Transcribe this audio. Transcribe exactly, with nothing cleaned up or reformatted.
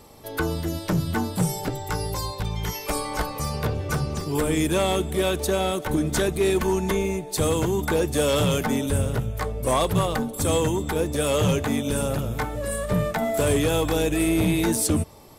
वैराग्याच्या कुंचगेवुनी चौक जाडिला बाबा चौक जाडिला दयावरी सु